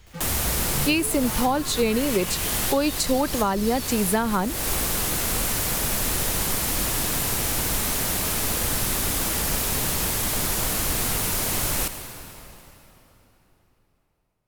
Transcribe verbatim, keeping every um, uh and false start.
ਕੀ ਸਿੰਥੋਲ ਸ਼੍ਰੇਣੀ ਵਿੱਚ ਕੋਈ ਛੋਟ ਵਾਲੀਆਂ ਚੀਜ਼ਾਂ ਹਨ?